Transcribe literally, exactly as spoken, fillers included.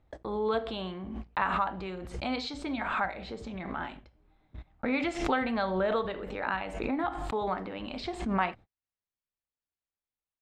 looking at hot dudes, and it's just in your heart, it's just in your mind. Or you're just flirting a little bit with your eyes, but you're not full on doing it. It's just micro.